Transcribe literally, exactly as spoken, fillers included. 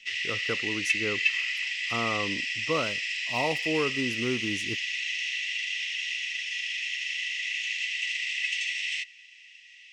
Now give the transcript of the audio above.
a couple of weeks ago. Um, but all four of these movies, if